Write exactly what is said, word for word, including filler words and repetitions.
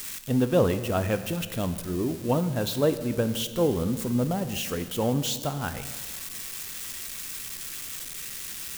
In the village I have just come through, one has lately been stolen from the magistrate's own sty.